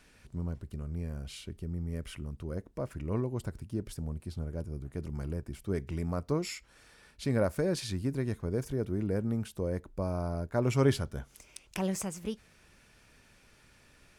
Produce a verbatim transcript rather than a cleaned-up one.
Τμήμα Επικοινωνίας και ΜΜΕ του ΕΚΠΑ, φιλόλογος, τακτική επιστημονική συνεργάτητα του Κέντρου Μελέτης του Εγκλήματος, συγγραφέας, εισηγήτρια και εκπαιδεύτρια του e-learning στο ΕΚΠΑ. Καλώς ορίσατε. Καλώς σας βρήκα.